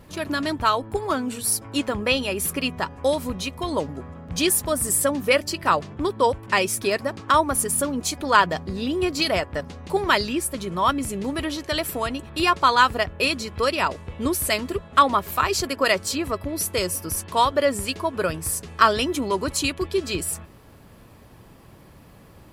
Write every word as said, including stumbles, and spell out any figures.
ornamental com anjos e também a escrita Ovo de Colombo. Disposição vertical. No topo, à esquerda, há uma seção intitulada Linha Direta, com uma lista de nomes e números de telefone e a palavra editorial. No centro, há uma faixa decorativa com os textos Cobras e Cobrões, além de um logotipo que diz